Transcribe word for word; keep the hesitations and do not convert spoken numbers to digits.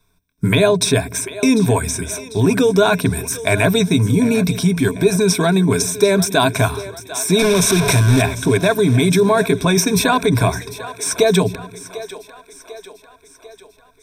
Mail checks, invoices, legal documents, and everything you need to keep your business running with Stamps dot com. Seamlessly connect with every major marketplace and shopping cart. Schedule.